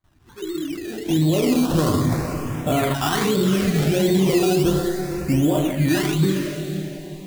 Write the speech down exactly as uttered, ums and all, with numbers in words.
In layman terms, uh, I believe maybe a little bit what what the